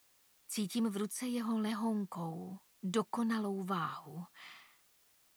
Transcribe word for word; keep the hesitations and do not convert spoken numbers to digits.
Cítím v ruce jeho lehonkou, dokonalou váhu.